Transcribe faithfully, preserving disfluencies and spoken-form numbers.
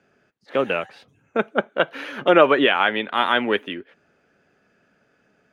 Let's go Ducks. Oh no, but yeah, I mean, I, I'm with you.